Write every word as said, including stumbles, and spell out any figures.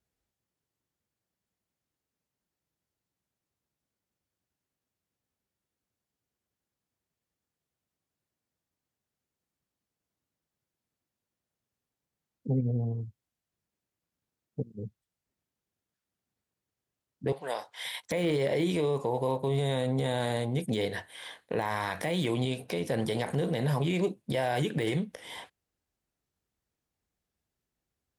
Ừm. Ừm. Đúng rồi. Cái ý của của của của nh Nhất vậy nè, là cái ví dụ như cái tình trạng ngập nước này nó hông dứt dứt, ờ, dứt điểm